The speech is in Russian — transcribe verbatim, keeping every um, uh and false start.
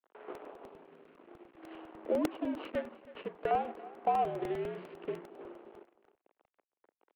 Учимся читать по-английски.